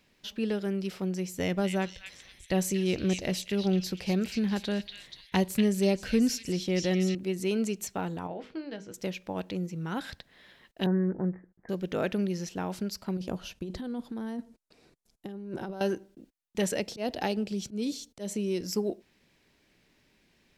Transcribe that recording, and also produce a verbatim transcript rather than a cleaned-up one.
Spielerin, die von sich selber sagt, dass sie mit Essstörungen zu kämpfen hatte, als eine sehr künstliche. Denn wir sehen sie zwar laufen, das ist der Sport, den sie macht, ähm, und zur Bedeutung dieses Laufens komme ich auch später nochmal. Ähm, aber das erklärt eigentlich nicht, dass sie so